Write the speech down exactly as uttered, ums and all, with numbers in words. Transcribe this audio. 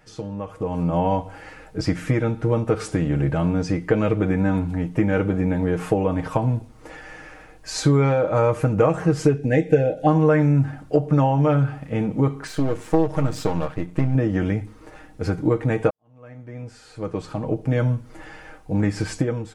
Sondag daarna is die vyf-en-twintigste Julie, dan is die kinderbediening, die tienerbediening weer vol aan die gang. So, uh, vandag is dit net 'n aanlyn opname en ook so volgende Sondag, die tiende Julie, is dit ook net 'n aanlyn diens wat ons gaan opneem om die systeem